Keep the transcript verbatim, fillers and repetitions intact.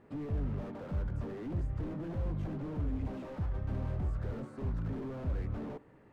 На тракте истреблял чудовищ с красоткой Ларой.